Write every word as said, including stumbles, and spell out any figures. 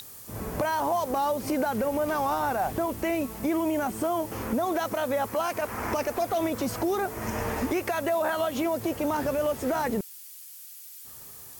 para roubar o cidadão manauara. Não tem iluminação, não dá para ver a placa, placa totalmente escura. E cadê o reloginho aqui que marca a velocidade?